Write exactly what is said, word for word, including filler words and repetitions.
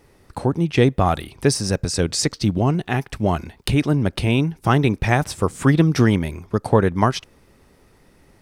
Courtney J. Body. This is episode sixty-one, Act one. Caitlin McCain, Finding Paths for Freedom Dreaming, recorded March